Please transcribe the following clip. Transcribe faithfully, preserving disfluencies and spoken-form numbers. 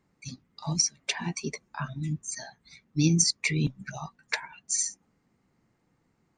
They also charted on the mainstream rock charts.